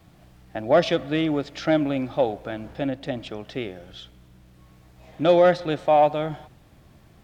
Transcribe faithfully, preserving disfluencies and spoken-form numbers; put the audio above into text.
and worship thee with trembling hope and penitential tears. No earthly father